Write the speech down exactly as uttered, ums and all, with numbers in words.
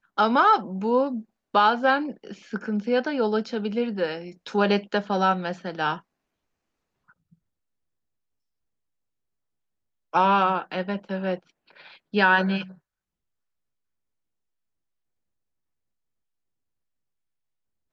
Ama bu bazen sıkıntıya da yol açabilirdi. Tuvalette falan mesela. Aa, evet evet. Yani